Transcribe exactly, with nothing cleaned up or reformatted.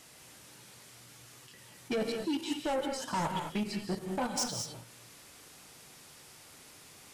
Yet each felt his heart beat a bit faster.